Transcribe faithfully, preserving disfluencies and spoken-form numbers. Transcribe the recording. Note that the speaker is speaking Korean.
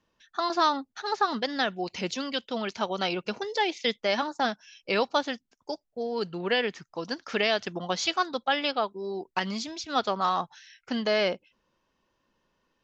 항상, 항상 맨날 뭐 대중교통을 타거나 이렇게 혼자 있을 때 항상 에어팟을 꽂고 노래를 듣거든? 그래야지 뭔가 시간도 빨리 가고 안 심심하잖아. 근데